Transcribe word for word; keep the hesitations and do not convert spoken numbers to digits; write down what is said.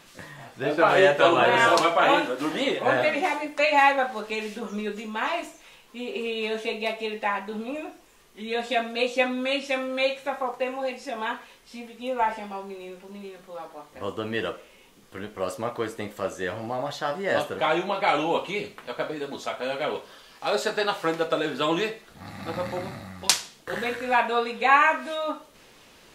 Deixa a Maria tomar. Não, vai pra ir, vai dormir? Ontem é. ele já me fez raiva porque ele dormiu demais e, e eu cheguei aqui, ele tava dormindo e eu chamei, chamei, chamei, que só faltei morrer de chamar. Tive que ir lá chamar o menino, pro menino pular a porta. Ô, Domira, a próxima coisa que tem que fazer é arrumar uma chave extra. Caiu uma garoa aqui, eu acabei de almoçar, caiu a garoa. Aí eu sentei na frente da televisão ali, daqui a pouco... O ventilador ligado.